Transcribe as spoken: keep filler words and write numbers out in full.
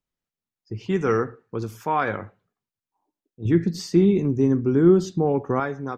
The heather was afire, and you could see in the blue smoke rising up